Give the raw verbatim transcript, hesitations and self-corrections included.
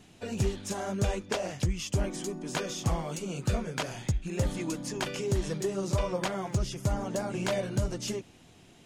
Get time like that. Three strikes with possession. Oh, he ain't coming back. He left you with two kids and bills all around. Plus you found out he had another chick.